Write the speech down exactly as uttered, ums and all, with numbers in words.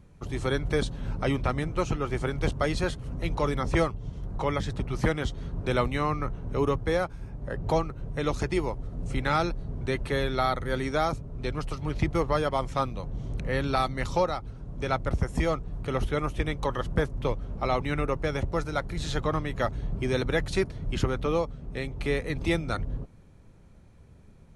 Los diferentes ayuntamientos en los diferentes países, en coordinación con las instituciones de la Unión Europea, eh, con el objetivo final de que la realidad de nuestros municipios vaya avanzando en la mejora de la percepción que los ciudadanos tienen con respecto a la Unión Europea después de la crisis económica y del Brexit, y sobre todo en que entiendan